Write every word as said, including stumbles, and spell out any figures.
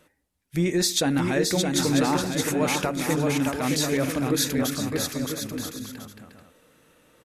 Wie ist seine Wie Haltung seine zum nach wie vor stattfindenden Transfer von Rüstungsgütern?